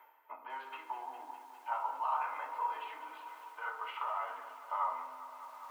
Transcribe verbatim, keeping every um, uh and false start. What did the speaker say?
There's people who have a lot of mental issues that are prescribed um,